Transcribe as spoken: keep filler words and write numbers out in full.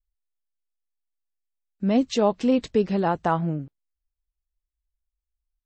मैं चॉकलेट पिघलाता हूँ।